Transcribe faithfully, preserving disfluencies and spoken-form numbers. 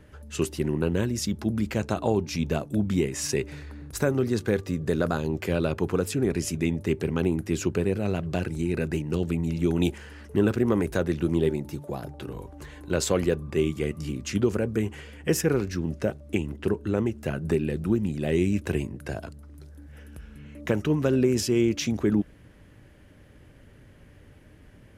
sostiene un'analisi pubblicata oggi da U B S. Stando agli esperti della banca, la popolazione residente permanente supererà la barriera dei nove milioni nella prima metà del duemilaventiquattro. La soglia dei dieci dovrebbe essere raggiunta entro la metà del duemilatrenta. Canton Vallese cinque luglio.